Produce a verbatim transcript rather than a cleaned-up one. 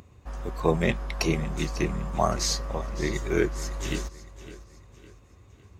The comet came within mass of the Earth. It